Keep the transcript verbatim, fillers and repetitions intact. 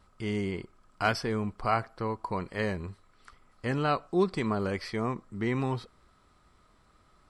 y hace un pacto con él. En la última lección vimos